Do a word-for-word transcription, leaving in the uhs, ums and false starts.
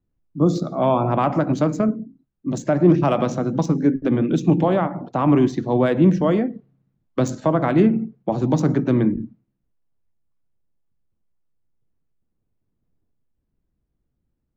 بص، اه انا هبعت لك مسلسل بس ثلاثين حلقه، بس هتتبسط جدا منه. اسمه طايع بتاع عمرو يوسف، هو قديم شويه بس اتفرج عليه وهتتبسط جدا منه.